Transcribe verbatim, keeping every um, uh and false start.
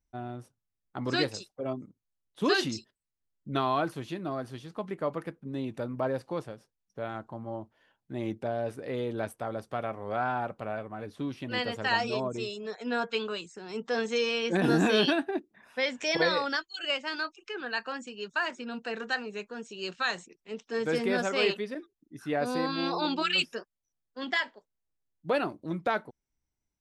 Sushi, hamburguesas, pero sushi. sushi. No, el sushi no, el sushi es complicado porque necesitan varias cosas. O sea, como necesitas eh, las tablas para rodar, para armar el sushi, Bueno, necesitas está alga bien, nori. sí, no, no tengo eso. Entonces, no sé. Pues es que no, Pues, una hamburguesa no, porque no la consigue fácil. Un perro también se consigue fácil. entonces, Entonces, ¿qué no es algo sé. difícil? Y si Un, un hacemos, burrito, un taco. bueno, un taco.